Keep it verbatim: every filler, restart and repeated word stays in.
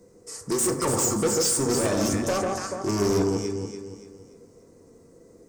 De hecho, es como súper surrealista. Eh,